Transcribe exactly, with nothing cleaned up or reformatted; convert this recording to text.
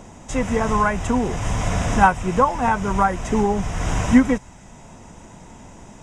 See if you have the right tool. Now, if you don't have the right tool, you can